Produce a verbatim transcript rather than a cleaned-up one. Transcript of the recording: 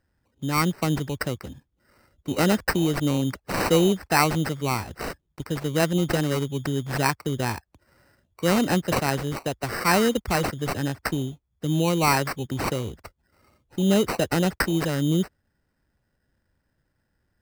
non-fungible token. The N F T is named Save Thousands of Lives because the revenue generated will do exactly that. Graham emphasizes that the higher the price of this N F T, the more lives will be saved. He notes that N F Ts are a new